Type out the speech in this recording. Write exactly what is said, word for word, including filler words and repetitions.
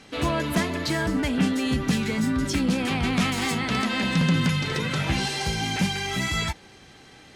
我在这美丽的人间。